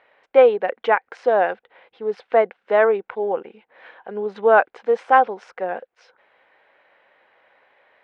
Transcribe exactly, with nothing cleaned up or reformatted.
Day that Jack served, he was fed very poorly, and was worked to the saddle skirts.